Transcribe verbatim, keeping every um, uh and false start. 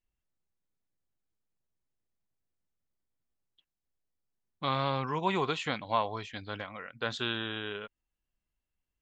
呃，如果有的选的话，我会选择两个人，但是